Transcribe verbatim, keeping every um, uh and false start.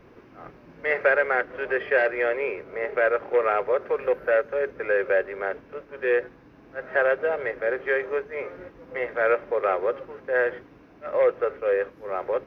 محور مسعود شریانی، محور خورعوات و لخترتا اطلاع بعدی مسعود بوده و ترده هم محور جایگزین. محور خورعوات کوتش و آزاد راه خورعوات